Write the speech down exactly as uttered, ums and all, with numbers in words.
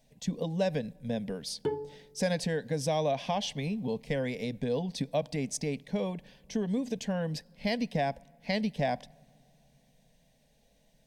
to eleven members. Senator Ghazala Hashmi will carry a bill to update state code to remove the terms handicap, handicapped,